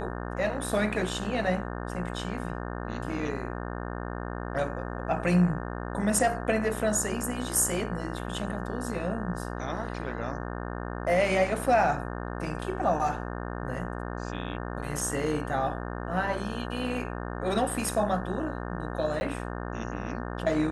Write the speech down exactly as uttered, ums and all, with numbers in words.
era um sonho que eu tinha, né? Sempre tive. Que eu aprendi, comecei a aprender francês desde cedo, né? Desde que eu tinha quatorze anos. Ah, que legal. É, e aí eu falei, ah, tem que ir pra lá, né? Sim. Conhecer e tal. Aí eu não fiz formatura no colégio. Uhum. Que aí eu